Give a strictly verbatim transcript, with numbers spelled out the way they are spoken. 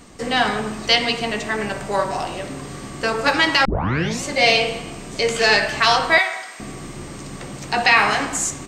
Known, then we can determine the pour volume. The equipment that we use today is a caliper, a balance,